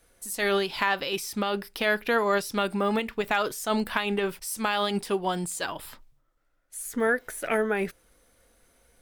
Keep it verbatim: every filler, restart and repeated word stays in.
necessarily have a smug character or a smug moment without some kind of smiling to oneself. Smirks are my